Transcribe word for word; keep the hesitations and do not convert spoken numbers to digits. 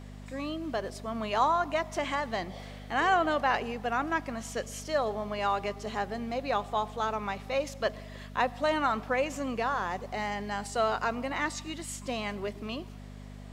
Green, but it's when we all get to heaven. And I don't know about you, but I'm not going to sit still when we all get to heaven. Maybe I'll fall flat on my face, but I plan on praising God. And uh, so I'm going to ask you to stand with me.